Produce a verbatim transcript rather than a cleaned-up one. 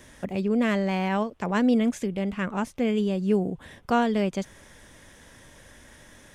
หมดอายุนานแล้วแต่ว่ามีหนังสือเดินทางออสเตรเลียอยู่ก็เลยจะ